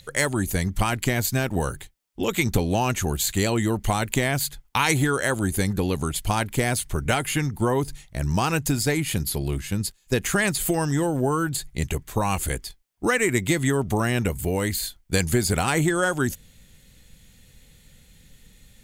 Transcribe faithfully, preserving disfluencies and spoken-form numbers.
Everything Podcast Network. Looking to launch or scale your podcast? I Hear Everything delivers podcast production, growth, and monetization solutions that transform your words into profit. Ready to give your brand a voice? Then visit I Hear Everything.